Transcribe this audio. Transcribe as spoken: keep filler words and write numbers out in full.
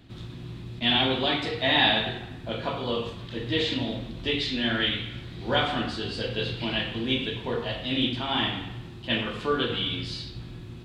And I would like to add a couple of additional dictionary references at this point. I believe the court at any time can refer to these